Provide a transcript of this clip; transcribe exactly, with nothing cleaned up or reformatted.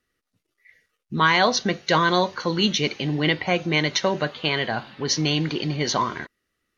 Miles Macdonell Collegiate in Winnipeg, Manitoba, Canada was named in his honour.